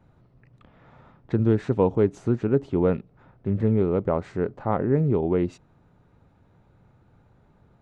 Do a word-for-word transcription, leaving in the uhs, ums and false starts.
针对是否会辞职的提问，林郑月娥表示，她仍有为